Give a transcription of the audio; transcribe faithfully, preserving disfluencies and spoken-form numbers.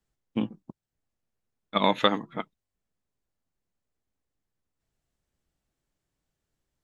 مم. اه، فاهمك فاهم.